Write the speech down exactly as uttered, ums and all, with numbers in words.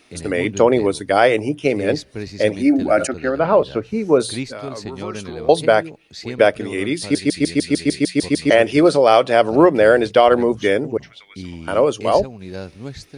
the maid. Tony was the guy, and he came in and he uh, took care of the house. So he was uh, reversed roles back back in the eighties, he, he, he, he, he, he, he, he, and he was allowed to have a room there. And his daughter moved in, which was a Lusitano as well.